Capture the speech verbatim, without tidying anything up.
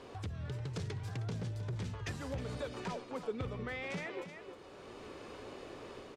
If your woman steps out with another man,